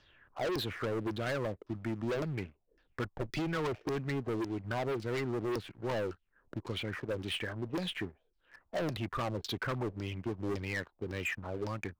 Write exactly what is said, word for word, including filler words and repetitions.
I was afraid the dialect would be beyond me, but Peppino assured me that it would matter very little if it was, because I should understand the gestures, and he promised to come with me and give me any explanation I wanted.